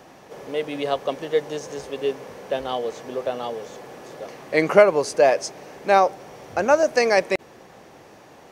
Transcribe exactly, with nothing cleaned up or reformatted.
maybe we have completed this this within ten hours, below ten hours. So. Incredible stats. Now, another thing I think